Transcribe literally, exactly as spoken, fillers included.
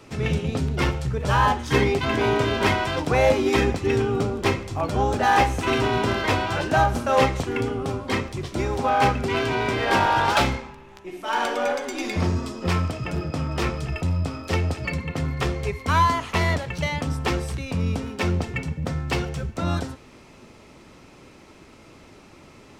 Me, could I treat me the way you do, or would I see a love so true if you were me, if I were you? If I had a chance to see, to put